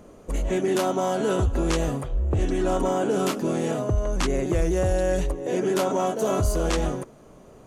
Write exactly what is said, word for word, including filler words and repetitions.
Èmi lọmọ lóko yẹn, èmi lọmọ lóko yẹn, yeah yeah yeah, èmi lọmọ tó ń sọ yẹn.